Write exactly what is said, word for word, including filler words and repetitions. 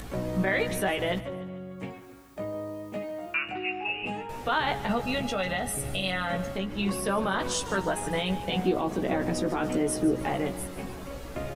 Very excited. But I hope you enjoy this, and thank you so much for listening. Thank you also to Erica Cervantes, who edits